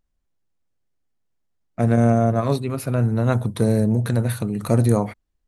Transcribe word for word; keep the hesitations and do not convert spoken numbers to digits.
انا انا قصدي مثلا ان انا كنت ممكن ادخل الكارديو او